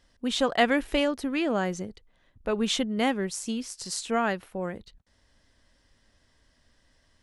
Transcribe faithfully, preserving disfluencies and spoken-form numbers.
we shall ever fail to realize it, but we should never cease to strive for it.